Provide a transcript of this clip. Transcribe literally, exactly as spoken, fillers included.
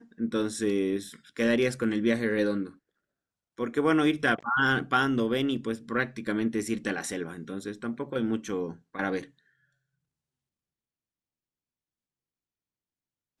Entonces, quedarías con el viaje redondo. Porque bueno, irte a Pa- Pando, Beni, pues prácticamente es irte a la selva. Entonces, tampoco hay mucho para ver.